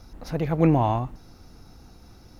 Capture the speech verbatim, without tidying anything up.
สวัสดีครับคุณหมอ